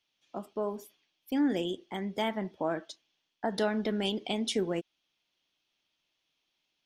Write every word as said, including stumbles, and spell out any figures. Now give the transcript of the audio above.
of both Finlay and Devonport adorn the main entryway.